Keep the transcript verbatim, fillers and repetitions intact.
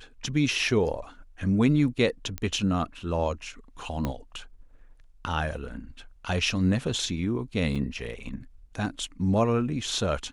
to be sure, and when you get to Bitternut Lodge, Connaught, Ireland, I shall never see you again, Jane. That's morally certain.